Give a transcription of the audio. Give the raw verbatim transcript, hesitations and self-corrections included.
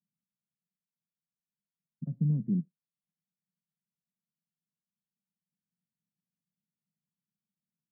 Más inútil.